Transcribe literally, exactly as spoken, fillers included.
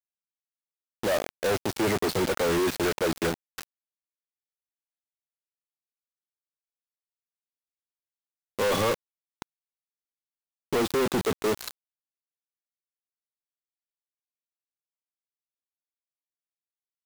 No, este sí representa cabello y sería traición. Ajá. ¿Cuál sería tu top tres?